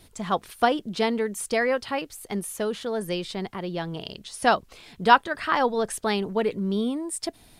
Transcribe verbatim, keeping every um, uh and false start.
to help fight gendered stereotypes and socialization at a young age. So Doctor Kyle will explain what it means to